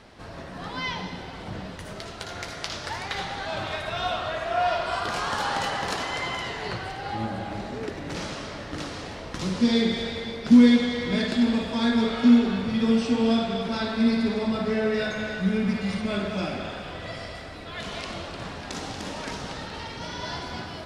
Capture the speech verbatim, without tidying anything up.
Okay, quick, match number five or two. If you don't show up in five minutes in warm-up area, you will be disqualified.